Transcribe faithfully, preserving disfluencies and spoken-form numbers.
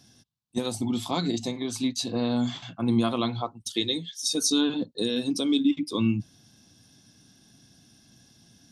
Ja, das ist 'ne gute Frage. Ich denke, das liegt, äh, an dem jahrelang harten Training, das jetzt, äh, äh, hinter mir liegt und